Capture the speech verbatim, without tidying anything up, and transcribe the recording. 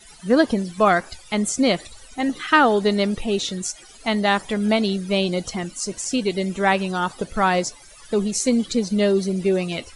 Villikins barked, and sniffed, and howled in impatience, and after many vain attempts succeeded in dragging off the prize, though he singed his nose in doing it.